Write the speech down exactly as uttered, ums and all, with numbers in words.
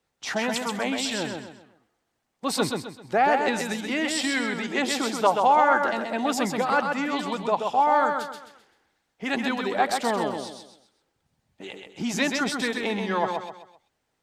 Transformation. Listen, listen that, that is, is the, the issue. The, the issue is the heart. heart. And, and, and listen, God, God deals with the heart. He doesn't deal with the externals. He's interested in your